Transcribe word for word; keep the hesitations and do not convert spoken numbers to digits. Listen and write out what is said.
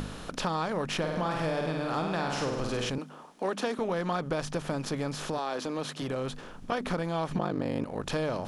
tie or check my head in an unnatural position, or take away my best defense against flies and mosquitoes by cutting off my mane or tail.